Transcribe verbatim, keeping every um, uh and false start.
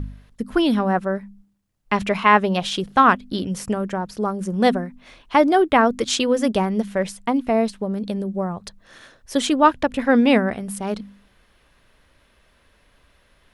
The queen, however, after having, as she thought, eaten Snowdrop's lungs and liver, had no doubt that she was again the first and fairest woman in the world. So she walked up to her mirror and said,